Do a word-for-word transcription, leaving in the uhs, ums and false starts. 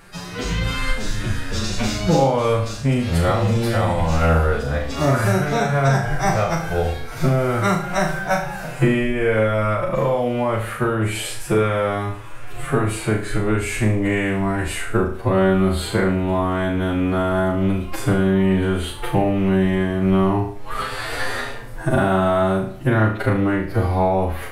Oh, he don't know everything. uh, he, uh, oh, my first, uh, first exhibition game, I sure playing the same line, and um, he just told me, you know, uh, you're not gonna make the Hall of